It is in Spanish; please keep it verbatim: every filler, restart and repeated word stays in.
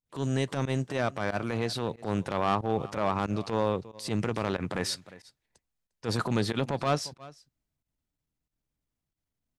con netamente a pagarles eso con trabajo, trabajando todo siempre para la empresa. Entonces convenció a los papás